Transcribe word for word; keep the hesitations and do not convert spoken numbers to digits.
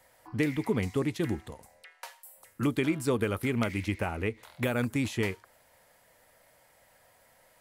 del documento ricevuto. L'utilizzo della firma digitale garantisce